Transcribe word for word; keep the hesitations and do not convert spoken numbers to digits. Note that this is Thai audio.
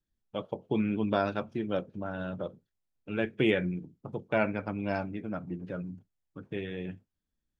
แล้วขอบคุณคุณบาครับที่แบบมาแบบแลกเปลี่ยนประสบการณ์การทำงานที่สนามบินกันโอเค